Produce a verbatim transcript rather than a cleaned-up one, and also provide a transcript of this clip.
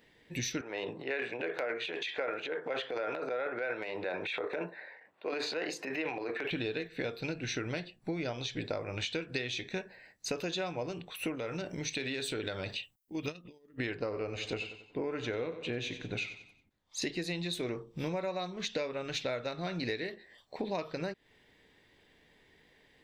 düşürmeyin. Yeryüzünde kargaşa çıkaracak, başkalarına zarar vermeyin denmiş bakın. Dolayısıyla istediğim malı kötüleyerek fiyatını düşürmek bu yanlış bir davranıştır. D şıkkı satacağı malın kusurlarını müşteriye söylemek. Bu da doğru bir davranıştır. Doğru cevap C şıkkıdır. sekizinci soru. Numaralanmış davranışlardan hangileri kul hakkına